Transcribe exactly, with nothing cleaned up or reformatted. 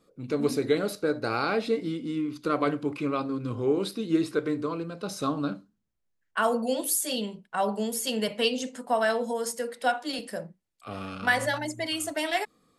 Então você ganha hospedagem e, e trabalha um pouquinho lá no, no host e eles também dão alimentação, né? Alguns sim, alguns sim, depende por qual é o hostel que tu aplica. Mas Ah, é uma experiência bem legal.